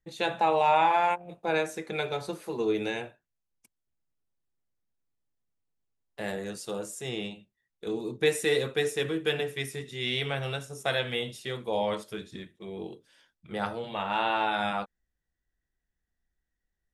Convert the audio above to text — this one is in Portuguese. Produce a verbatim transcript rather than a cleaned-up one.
Já tá lá, parece que o negócio flui, né? É, eu sou assim. Eu, eu perce- eu percebo os benefícios de ir, mas não necessariamente eu gosto, tipo, me arrumar.